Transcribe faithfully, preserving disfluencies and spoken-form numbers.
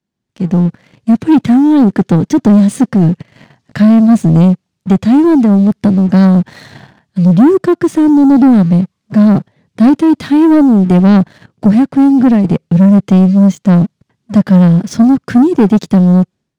けど、やっぱり台湾行くとちょっと安く買えますね。で、台湾で思ったのが、あの、龍角散ののど飴が、だいたい台湾ではごひゃくえんぐらいで売られていました。だから、その国でできたものっ